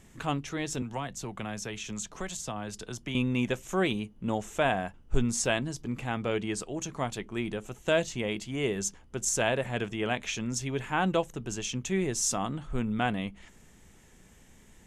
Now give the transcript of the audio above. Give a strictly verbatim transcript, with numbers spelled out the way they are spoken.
countries and rights organizations criticized as being neither free nor fair. Hun Sen has been Cambodia's autocratic leader for thirty-eight years, but said ahead of the elections he would hand off the position to his son, Hun Mani.